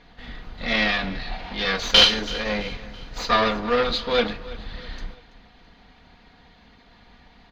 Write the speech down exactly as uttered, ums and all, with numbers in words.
And yes, that is a solid rosewood